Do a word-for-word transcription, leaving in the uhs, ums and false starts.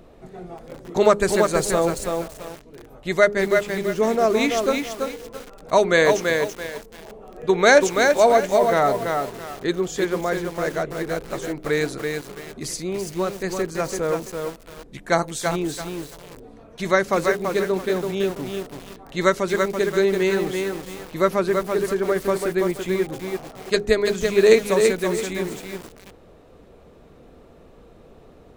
com uma terceirização que vai permitir do jornalista ao médico, do médico ao advogado, ele não seja mais empregado direto da sua empresa, e sim de uma terceirização de cargos finos, que vai fazer com que ele não tenha vínculo, que vai fazer com que ele ganhe menos, que vai fazer com que ele seja mais fácil de ser demitido, que ele tenha menos direitos ao ser demitido.